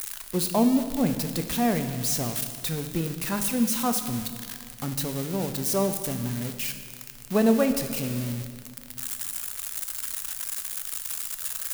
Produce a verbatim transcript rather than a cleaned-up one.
was on the point of declaring himself to have been Catherine's husband until the law dissolved their marriage, when a waiter came in.